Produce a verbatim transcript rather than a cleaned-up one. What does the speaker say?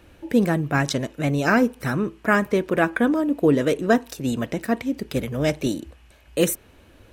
පිඟන් භාජන වැනි ආයිත්තම් ප්‍රාන්තය පුරා ක්‍රමානුකූලව ඉවත් කිරීමට කටයුතු කෙරෙනු ඇති.